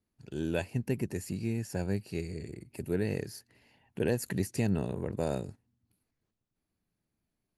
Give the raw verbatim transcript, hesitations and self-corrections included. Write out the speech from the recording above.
La gente que te sigue sabe que, que tú eres, tú eres cristiano, ¿verdad?